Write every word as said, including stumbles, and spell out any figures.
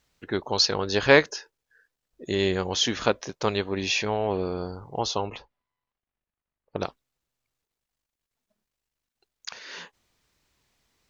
quelques conseils en direct et on suivra peut-être ton évolution euh, ensemble. Voilà.